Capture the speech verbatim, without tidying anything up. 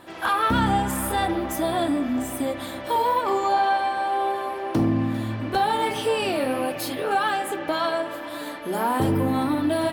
I sentence it. Oh, oh, but I hear what should rise above like wonder.